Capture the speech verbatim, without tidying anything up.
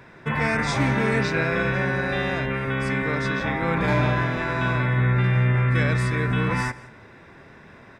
Quero te beijar, se gosta de olhar, eu quero ser você.